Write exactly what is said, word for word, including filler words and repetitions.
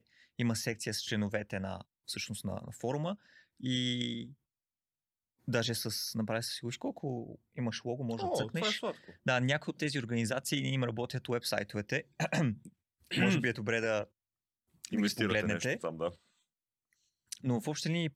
има секция с членовете на, всъщност на, на форума и даже с, направи си, виж колко имаш лого, може О, да цъкнеш. Това е сладко. Да, някои от тези организации им работят уебсайтовете. Може би е добре да инвестирате нещо там, да. Но в общи линии